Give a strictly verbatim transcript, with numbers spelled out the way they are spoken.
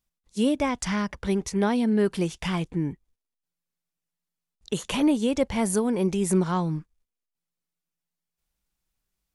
Jeder Tag bringt neue Möglichkeiten. Ich kenne jede Person in diesem Raum.